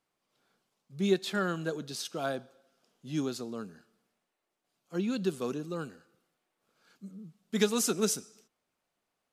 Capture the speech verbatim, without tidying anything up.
be a term that would describe you as a learner? Are you a devoted learner? Because listen, listen.